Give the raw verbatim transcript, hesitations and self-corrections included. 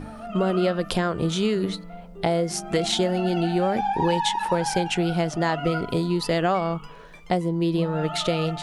money of account is used, as the shilling in New York, which for a century has not been in use at all as a medium of exchange.